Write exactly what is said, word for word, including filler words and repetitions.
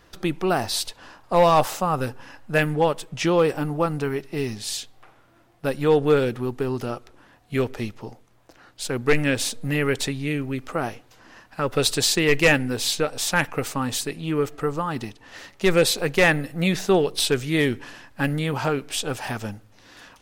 be blessed, O our Father, then what joy and wonder it is that your word will build up your people. So bring us nearer to you, we pray. Help us to see again the sacrifice that you have provided. Give us again new thoughts of you and new hopes of heaven.